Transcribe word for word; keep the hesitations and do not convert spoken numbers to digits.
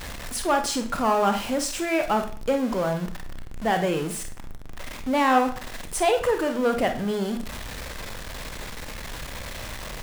It's what you call a history of England, that is. Now, take a good look at me.